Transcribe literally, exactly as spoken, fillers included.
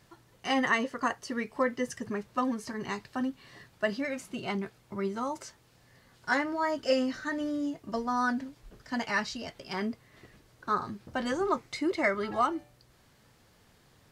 And I forgot to record this because my phone was starting to act funny. But here is the end result. I'm like a honey blonde, kind of ashy at the end. Um, but it doesn't look too terribly blonde.